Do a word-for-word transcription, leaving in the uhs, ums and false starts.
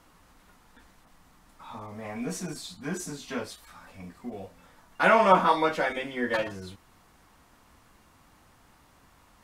Oh man, this is this is just fucking cool. I don't know how much I'm in your guys'